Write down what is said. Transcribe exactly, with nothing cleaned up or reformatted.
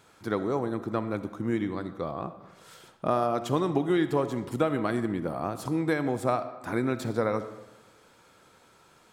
더라고요. 왜냐면 그 다음 날도 금요일이고 하니까. 아, 저는 목요일이 더 지금 부담이 많이 됩니다. 성대모사 달인을 찾아라가